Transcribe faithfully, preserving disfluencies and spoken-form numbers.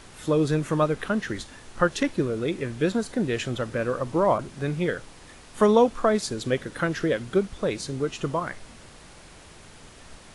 flows in from other countries, particularly if business conditions are better abroad than here. For low prices make a country a good place in which to buy.